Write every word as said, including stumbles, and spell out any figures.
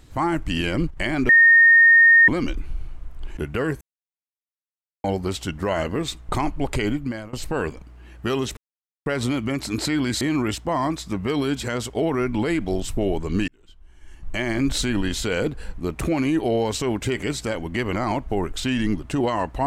five P M and a limit. The dearth all of this to drivers complicated matters further. Village President Vincent Seeley, in response, the village has ordered labels for the meters. And Seeley said the twenty or so tickets that were given out for exceeding the two-hour park